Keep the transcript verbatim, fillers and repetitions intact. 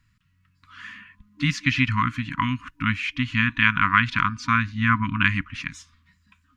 Dies geschieht häufig auch durch Stiche, deren erreichte Anzahl hier aber unerheblich ist.